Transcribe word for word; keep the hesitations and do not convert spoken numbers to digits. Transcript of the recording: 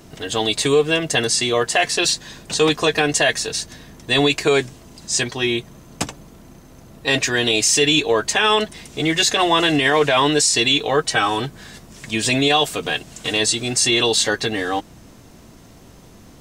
There's only two of them, Tennessee or Texas, so we click on Texas. Then we could simply enter in a city or town, and you're just going to want to narrow down the city or town using the alphabet. And as you can see, it'll start to narrow.